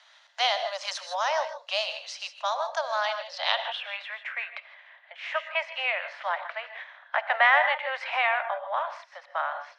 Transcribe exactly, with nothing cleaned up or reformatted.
Then, with his wild gaze, he followed the line of his adversary's retreat and shook his ears slightly, like a man in whose hair a wasp has buzzed.